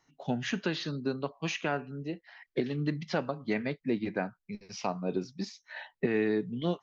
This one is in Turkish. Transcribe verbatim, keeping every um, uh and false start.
Komşu taşındığında hoş geldin diye elinde bir tabak yemekle giden insanlarız biz. Ee, bunu